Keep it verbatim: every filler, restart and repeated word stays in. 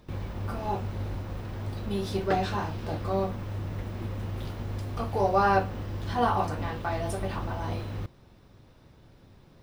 ก็มีคิดไว้ค่ะแต่ก็ก็กลัวว่าถ้าเราออกจากงานไปแล้วจะไปทำอะไร